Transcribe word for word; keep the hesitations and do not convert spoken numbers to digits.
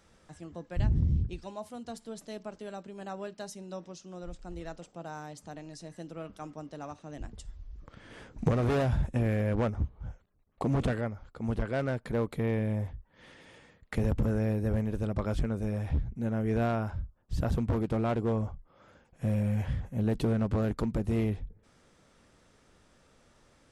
Nación Copera. ¿Y cómo afrontas tú este partido de la primera vuelta siendo pues uno de los candidatos para estar en ese centro del campo ante la baja de Nacho? Buenos días. Eh, bueno, con muchas ganas, con muchas ganas. Creo que, que después de, de venir de las vacaciones de, de Navidad se hace un poquito largo eh, el hecho de no poder competir